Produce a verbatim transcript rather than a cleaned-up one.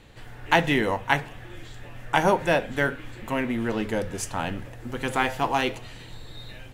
I do. I I hope that they're going to be really good this time, because I felt like